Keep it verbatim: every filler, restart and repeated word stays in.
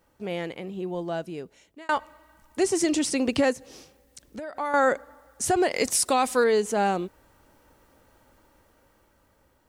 man and he will love you. Now, this is interesting because there are some, it's scoffer is, um,